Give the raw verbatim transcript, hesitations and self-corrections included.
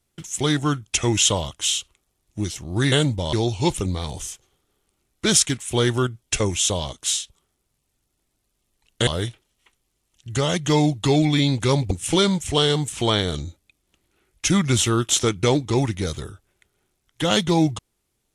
flavored toe socks with Rienbottle hoof and mouth. Biscuit flavored toe socks. I Guy Go Goline Gum Flim Flam Flan. Two desserts that don't go together. Guy Go